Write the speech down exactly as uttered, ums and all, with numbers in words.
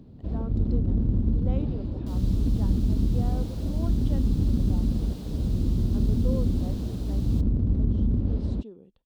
and after dinner the lady of the house began to have the air of a more gentleman about her, and the lord said he thanked him, and she his steward.